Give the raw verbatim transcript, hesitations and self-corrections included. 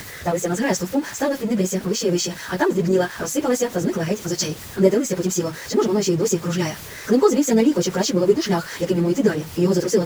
Далися на зграя стовпом, стали в піднебесся вище і вище, а там здрібніла, розсипалася та зникла геть з очей. Не дивися потім сіло, чи може воно ще й досі кружляє. Климко звівся на ліко, щоб краще було видно шлях, яким йому йти далі, і його затрусила